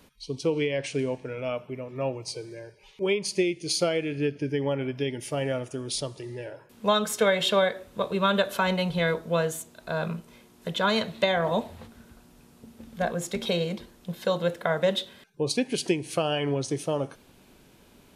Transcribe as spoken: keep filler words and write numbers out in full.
So until we actually open it up, we don't know what's in there. Wayne State decided that, that they wanted to dig and find out if there was something there. Long story short, what we wound up finding here was um, a giant barrel that was decayed and filled with garbage. The most interesting find was they found a